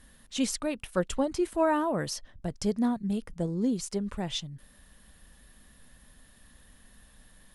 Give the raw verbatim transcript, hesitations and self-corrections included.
She scraped for twenty-four hours, but did not make the least impression.